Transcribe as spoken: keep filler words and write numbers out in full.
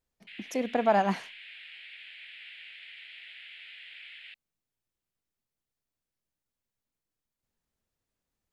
Estoy preparada.